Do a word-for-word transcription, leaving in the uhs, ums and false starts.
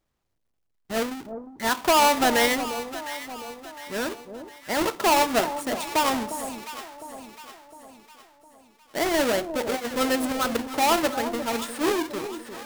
É, um, é a cova, né? Hã? É uma cova, sete palmos. É, ué, quando eles vão abrir cova para enterrar o defunto,